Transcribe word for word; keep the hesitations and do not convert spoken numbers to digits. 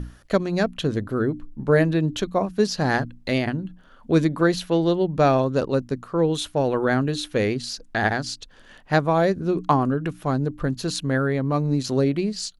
Coming up to the group, Brandon took off his hat and, with a graceful little bow that let the curls fall around his face, asked, "Have I the honor to find the Princess Mary among these ladies?"